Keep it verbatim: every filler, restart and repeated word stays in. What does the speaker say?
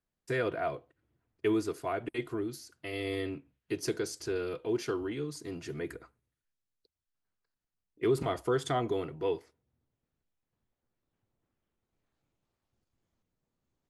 sailed out. It was a five day cruise, and it took us to Ocho Rios in Jamaica. It was my first time going to both.